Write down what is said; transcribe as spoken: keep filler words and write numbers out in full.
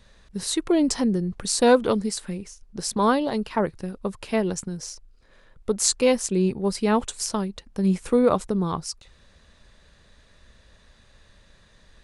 The superintendent preserved on his face the smile and character of carelessness, but scarcely was he out of sight than he threw off the mask.